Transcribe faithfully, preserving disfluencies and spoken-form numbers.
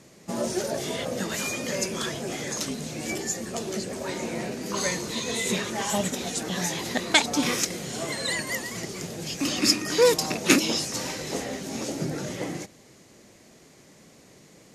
No, I don't think that's why. Yeah, all the cats are good.